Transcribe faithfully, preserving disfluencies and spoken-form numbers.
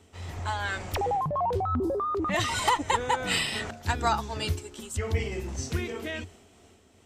Um, I brought homemade cookies.